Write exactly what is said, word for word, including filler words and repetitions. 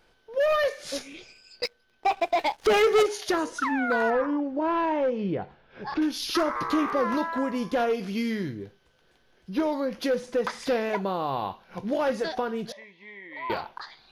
What? There is just no way! The shopkeeper, look what he gave you! You're just a scammer! Why is it funny to you?